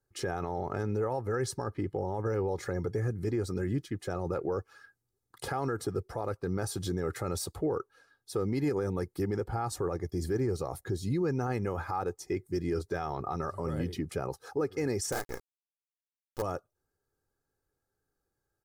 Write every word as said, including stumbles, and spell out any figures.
channel, and they're all very smart people and all very well trained, but they had videos on their YouTube channel that were counter to the product and messaging they were trying to support. So immediately I'm like, give me the password, I'll get these videos off, because you and I know how to take videos down on our own right. YouTube channels, like in a second. But